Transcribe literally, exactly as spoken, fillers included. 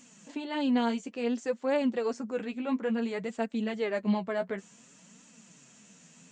fila y nada, dice que él se fue, entregó su currículum, pero en realidad esa fila ya era como para personas